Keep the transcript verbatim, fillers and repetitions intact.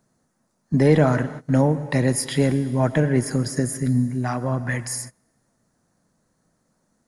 There are no terrestrial water resources in lava beds.